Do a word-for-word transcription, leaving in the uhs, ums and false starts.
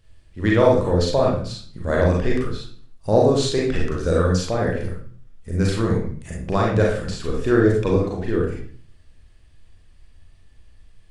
You read all the correspondence, you write all the papers, all those state papers that are inspired here, in this room, in blind deference to a theory of political purity.